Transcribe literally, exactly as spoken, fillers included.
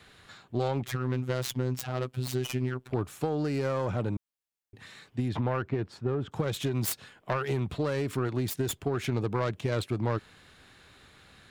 long-term investments, how to position your portfolio, how to these markets. Those questions are in play for at least this portion of the broadcast with Mark